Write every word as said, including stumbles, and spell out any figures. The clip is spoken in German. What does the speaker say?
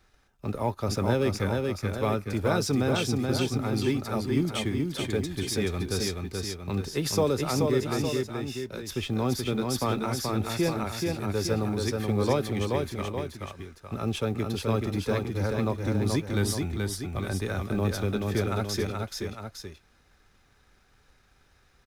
Und auch aus Amerika, Amerika etwa diverse Menschen versuchen, ein Lied auf YouTube zu identifizieren. Und ich soll es angeblich äh, zwischen neunzehnhundertzweiundachtzig und vierundachtzig in der Sendung Musik für junge Leute gespielt haben. Und anscheinend gibt es Leute, die denken, wir hätten noch die Musiklisten am N D R von neunzehnhundertvierundachtzig.